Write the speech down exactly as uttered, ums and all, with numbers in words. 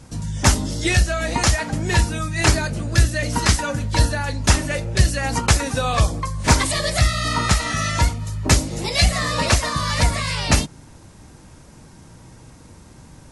Yes, I hit that missile, is that the whiz, they sit so the kids out and quiz, they fizz ass and fizz off. I said what's up? And this all, this all, this ain't.